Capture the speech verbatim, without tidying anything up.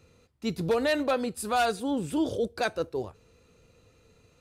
תתבונן במצווה הזו, זו חוקת התורה.